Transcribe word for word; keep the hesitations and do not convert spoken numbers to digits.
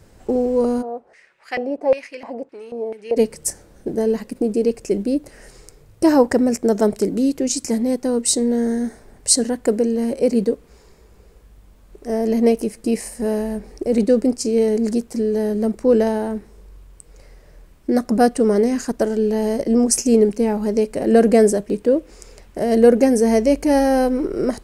و- وخليتها يا اخي لحقتني ديريكت، ده لحقتني ديريكت للبيت كهو. كملت نظمت البيت وجيت لهنا توا باش ن- باش نركب ال- الريدو. آه، لهنا كيف كيف آه، الريدو بنتي لقيت ال- الامبولة نقباتو معناها خاطر ال- الموسلين متاعو هذاك الأورغانزا بليتو. آه، الأورغانزا هذاك محطوط